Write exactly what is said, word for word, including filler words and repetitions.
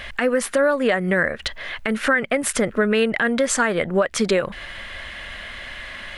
I was thoroughly unnerved, and for an instant remained undecided what to do.